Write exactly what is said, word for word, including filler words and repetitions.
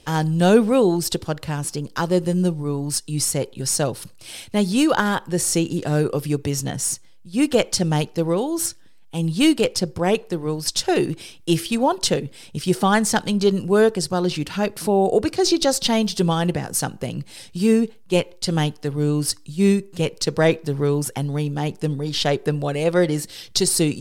are no rules to podcasting other than the rules you set yourself. Now, you are the C E O of your business. You get to make the rules and you get to break the rules too if you want to. If you find something didn't work as well as you'd hoped for, or because you just changed your mind about something, you get to make the rules. You get to break the rules and remake them, reshape them, whatever it is to suit